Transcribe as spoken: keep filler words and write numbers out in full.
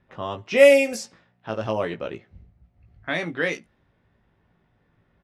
com. James, how the hell are you, buddy? I am great.